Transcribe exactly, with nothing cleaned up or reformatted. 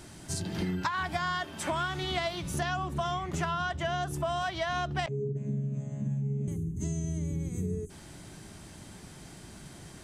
I got twenty-eight cell phone chargers for your baby.